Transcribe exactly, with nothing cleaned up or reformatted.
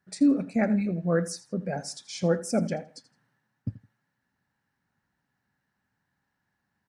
two Academy Awards for Best Short Subject.